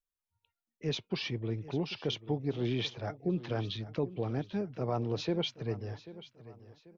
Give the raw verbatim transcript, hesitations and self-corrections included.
És possible inclús que es pugui registrar un trànsit del planeta davant la seva estrella.